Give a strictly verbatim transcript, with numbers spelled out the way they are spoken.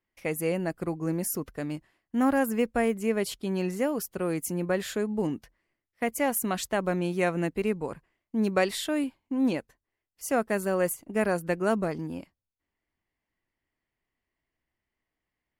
хозяина круглыми сутками. Но разве пай девочки нельзя устроить небольшой бунт? Хотя с масштабами явно перебор. Небольшой — нет. Все оказалось гораздо глобальнее.